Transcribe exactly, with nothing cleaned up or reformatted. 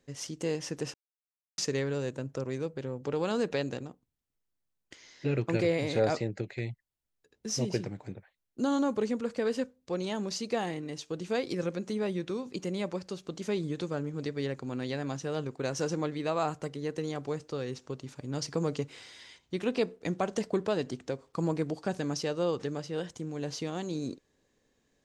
eh, sí te, se te sale el cerebro de tanto ruido, pero, pero bueno, depende, ¿no? Claro, claro. O Aunque, sea, ah, siento que... No, sí, sí. cuéntame, cuéntame. No, no, no, por ejemplo, es que a veces ponía música en Spotify y de repente iba a YouTube y tenía puesto Spotify y YouTube al mismo tiempo y era como, no, ya demasiada locura. O sea, se me olvidaba hasta que ya tenía puesto Spotify, ¿no? Así como que yo creo que en parte es culpa de TikTok, como que buscas demasiado, demasiada estimulación y